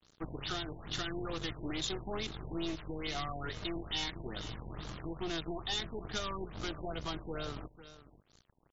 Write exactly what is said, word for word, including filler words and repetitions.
with the triangular exclamation point means they are inactive. This one has more active code, but it's got a bunch of